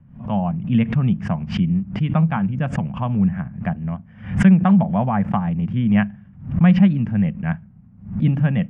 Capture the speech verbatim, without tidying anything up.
ก่อนอิเล็กทรอนิกส์สองชิ้นที่ต้องการที่จะส่งข้อมูลหากันเนาะซึ่งต้องบอกว่า Wi-Fi ในที่เนี้ยไม่ใช่อินเทอร์เน็ตนะอินเทอร์เน็ต